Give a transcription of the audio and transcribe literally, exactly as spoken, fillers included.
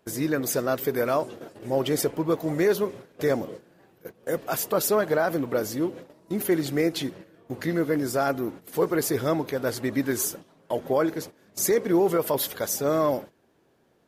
Brasília, no Senado Federal, uma audiência pública com o mesmo tema. A situação é grave no Brasil. Infelizmente, o crime organizado foi para esse ramo que é das bebidas alcoólicas. Sempre houve a falsificação.